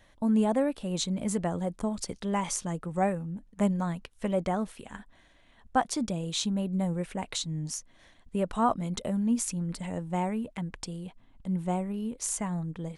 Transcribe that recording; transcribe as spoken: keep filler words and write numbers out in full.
On the other occasion, Isabel had thought it less like Rome than like Philadelphia, but today she made no reflections. The apartment only seemed to her very empty and very soundless.